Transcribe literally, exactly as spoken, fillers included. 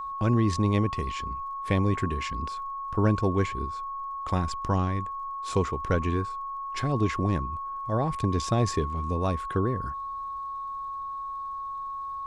unreasoning imitation, family traditions, parental wishes, class pride, social prejudice, childish whim are often decisive of the life career.